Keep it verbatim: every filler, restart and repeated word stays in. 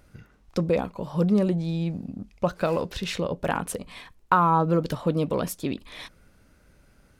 To by jako hodně lidí plakalo, přišlo o práci a bylo by to hodně bolestivý.